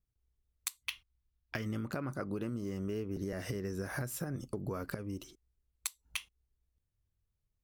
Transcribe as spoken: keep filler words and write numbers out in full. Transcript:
Aine mukama kagura emiyembe ebiri aheereza Hassan ogwa kabiri.